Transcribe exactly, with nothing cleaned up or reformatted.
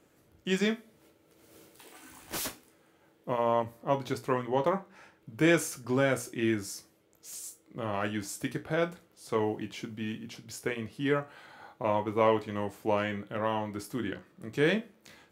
Easy. Uh, I'll just throw in water. This glass is, uh, I use sticky pad, so it should be it should be staying here uh, without, you know, flying around the studio. Okay,